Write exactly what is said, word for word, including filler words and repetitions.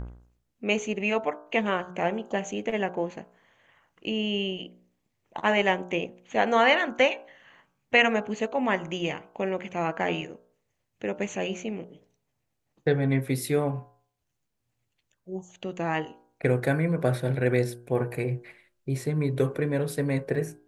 Me sirvió porque, ajá, estaba en mi casita y la cosa. Y adelanté. O sea, no adelanté, pero me puse como al día con lo que estaba caído. Pero pesadísimo. Te benefició. Uf, total. Creo que a mí me pasó al revés porque hice mis dos primeros semestres